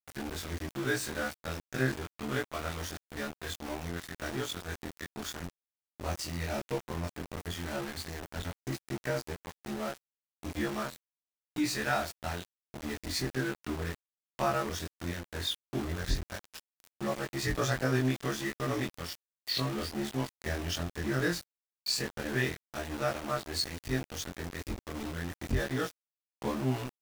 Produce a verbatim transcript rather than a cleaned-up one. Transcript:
de solicitudes será hasta el tres de octubre para los estudiantes no universitarios, es decir, que cursan bachillerato, formación profesional, enseñanzas artísticas, deportivas, idiomas, y será hasta el diecisiete de octubre para los estudiantes universitarios. Los requisitos académicos y económicos son los mismos que años anteriores. Se prevé ayudar a más de seiscientos setenta y cinco mil beneficiarios con un